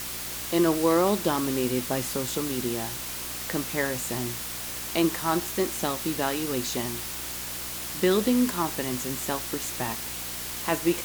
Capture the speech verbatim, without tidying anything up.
In a world dominated by social media, comparison, and constant self-evaluation, building confidence and self-respect has become